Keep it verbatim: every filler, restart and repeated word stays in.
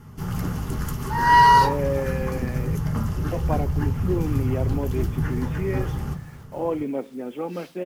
Ε, το παρακολουθούν οι αρμόδιες υπηρεσίες, όλοι μας νοιαζόμαστε.